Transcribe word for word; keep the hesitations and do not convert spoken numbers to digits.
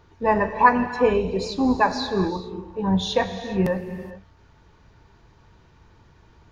La localité de Sungassur est un chef-lieu.